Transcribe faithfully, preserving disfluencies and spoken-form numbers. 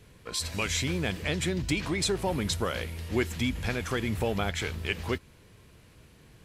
Machine and engine degreaser foaming spray with deep penetrating foam action. It quick